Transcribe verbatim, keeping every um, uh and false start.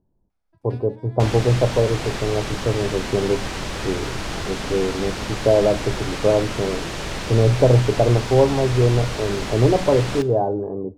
Porque, pues, tampoco está padre que tengas estas sensaciones de de que necesita darte tu lugar, que que necesita respetar mejor más bien en en una pareja ideal, en mi